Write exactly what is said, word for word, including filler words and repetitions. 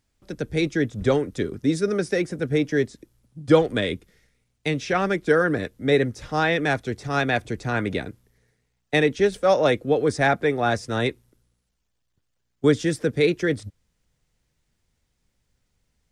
that the Patriots don't do. These are the mistakes that the Patriots don't make. And Sean McDermott made him time after time after time again. And it just felt like what was happening last night was just the Patriots